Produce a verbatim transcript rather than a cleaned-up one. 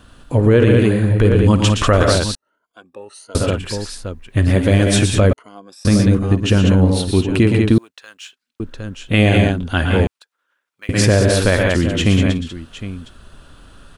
already been much pressed on both subjects and have answered by promising that the generals would give due attention and, I hope, make satisfactory changes.